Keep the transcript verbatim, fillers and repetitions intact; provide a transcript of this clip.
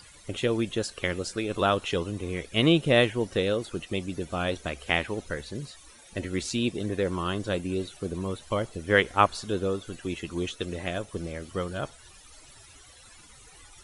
And shall we just carelessly allow children to hear any casual tales which may be devised by casual persons, and to receive into their minds ideas for the most part the very opposite of those which we should wish them to have when they are grown up?